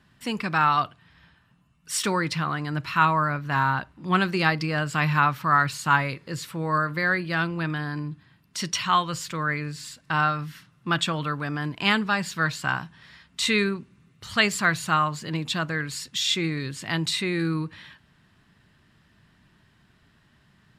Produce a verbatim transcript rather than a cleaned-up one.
Think about storytelling and the power of that. One of the ideas I have for our site is for very young women to tell the stories of much older women and vice versa, to place ourselves in each other's shoes and to